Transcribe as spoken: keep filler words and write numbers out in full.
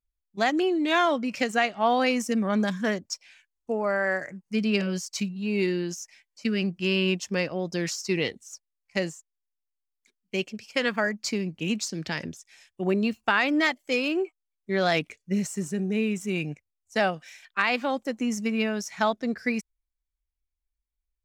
let me know, because I always am on the hunt for videos to use to engage my older students, because they can be kind of hard to engage sometimes. But when you find that thing, you're like, this is amazing. So I hope that these videos help increase